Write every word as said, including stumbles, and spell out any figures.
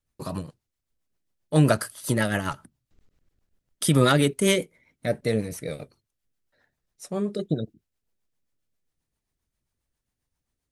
とかも音楽聴きながら気分上げてやってるんですけど、その時の、